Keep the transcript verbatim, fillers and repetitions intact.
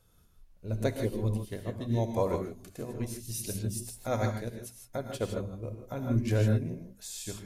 L'attaque est revendiquée rapidement par le groupe terroriste islamiste Harakat al-Chabab al-Mujahideen sur